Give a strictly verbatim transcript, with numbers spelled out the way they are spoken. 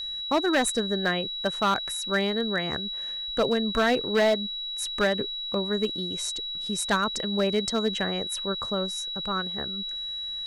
All the rest of the night the fox ran and ran, but when bright red spread over the east, he stopped and waited till the giants were close upon him.